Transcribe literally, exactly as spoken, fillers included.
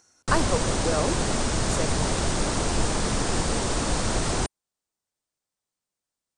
I hope it will, said Walter.